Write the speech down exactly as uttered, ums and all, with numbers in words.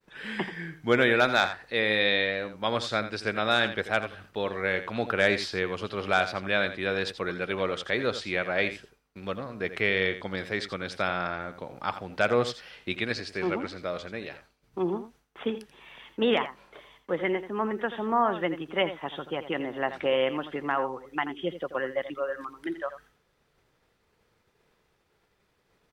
Bueno, Yolanda, eh, vamos antes de nada a empezar por eh, cómo creáis eh, vosotros la Asamblea de Entidades por el Derribo de los Caídos y a raíz, bueno, de que comencéis con esta, con, a juntaros y quiénes estéis uh-huh. representados en ella. Uh-huh. Sí, mira, pues en este momento somos veintitrés asociaciones las que hemos firmado el manifiesto por el derribo del monumento.